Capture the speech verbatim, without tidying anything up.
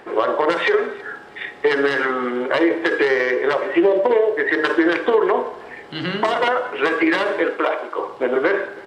Banco Nación, en, el, ahí, este, en la oficina de Bo, que siempre tiene el turno, uh-huh. para retirar el plástico, ¿me entendés?